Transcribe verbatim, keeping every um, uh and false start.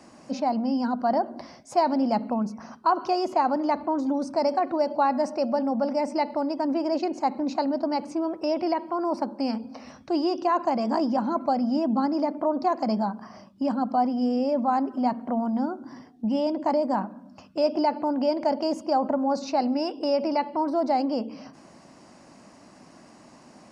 Shell में यहाँ पर सेवन इलेक्ट्रॉन्स। अब क्या ये सेवन इलेक्ट्रॉन्स लूज करेगा to acquire the stable noble gas electronic configuration. Second shell में तो मैक्सिमम एट इलेक्ट्रॉन हो सकते हैं, तो ये क्या करेगा, यहाँ पर ये वन इलेक्ट्रॉन क्या करेगा, यहाँ पर ये वन इलेक्ट्रॉन गेन करेगा। एक इलेक्ट्रॉन गेन करके इसके आउटर मोस्ट शेल में एट इलेक्ट्रॉन्स हो जाएंगे।